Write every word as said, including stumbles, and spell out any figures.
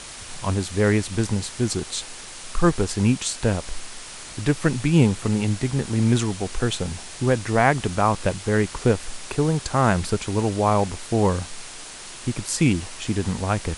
on his various business visits, purpose in each step, a different being from the indignantly miserable person who had dragged about that very cliff, killing time such a little while before. He could see she didn't like it.